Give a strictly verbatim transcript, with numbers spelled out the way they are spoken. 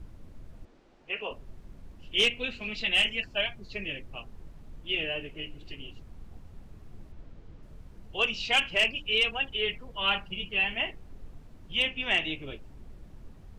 देखो एक कोई फंक्शन है, ये सारा क्वेश्चन दे रखा, ये है देखो क्वेश्चन ये, और इस शर्त है कि ए one A to are three क्या है, ये क्यों है, देखो भाई